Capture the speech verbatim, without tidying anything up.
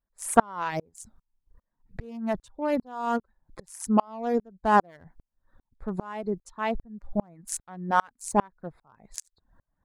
Size. Being a toy dog, the smaller the better, provided type and points are not sacrificed.